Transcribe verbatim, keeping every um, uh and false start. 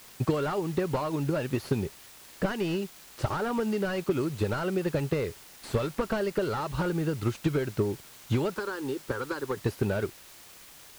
ఇంకోలా ఉంటే బాగుండు అనిపిస్తుంది. కానీ చాలామంది నాయకులు జనాల మీద కంటే స్వల్పకాలిక లాభాల మీద దృష్టి పెడుతూ యువతరాన్ని పెడదారి పట్టిస్తున్నారు.